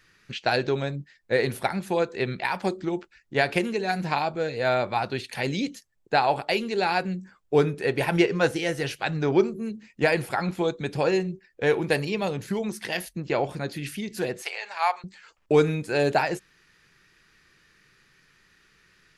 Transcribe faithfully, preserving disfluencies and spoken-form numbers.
Veranstaltungen äh, in Frankfurt im Airport Club ja kennengelernt habe. Er war durch Kai Lied da auch eingeladen. Und äh, wir haben ja immer sehr, sehr spannende Runden ja in Frankfurt mit tollen äh, Unternehmern und Führungskräften, die auch natürlich viel zu erzählen haben. Und äh, da ist